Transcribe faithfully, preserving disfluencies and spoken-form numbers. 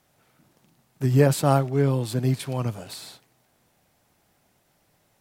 the yes, I wills in each one of us.